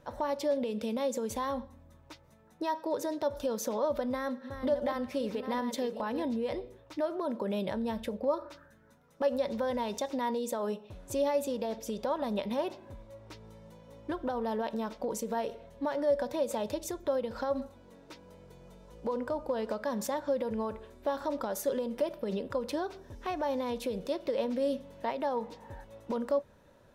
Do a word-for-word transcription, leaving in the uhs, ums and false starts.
Khoa trương đến thế này rồi sao? Nhạc cụ dân tộc thiểu số ở Vân Nam được đàn khỉ Việt Nam chơi quá nhuần nhuyễn, nỗi buồn của nền âm nhạc Trung Quốc. Bệnh nhận vơ này chắc nani rồi, gì hay gì đẹp gì tốt là nhận hết. Lúc đầu là loại nhạc cụ gì vậy? Mọi người có thể giải thích giúp tôi được không? Bốn câu cuối có cảm giác hơi đột ngột và không có sự liên kết với những câu trước. Hay bài này chuyển tiếp từ em vê, gãi đầu. Bốn câu